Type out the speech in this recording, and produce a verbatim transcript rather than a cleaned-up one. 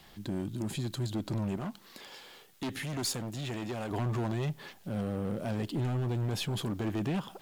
de, de l'office de tourisme de Thonon-les-Bains. Et puis le samedi, j'allais dire la grande journée, euh, avec énormément d'animations sur le Belvédère,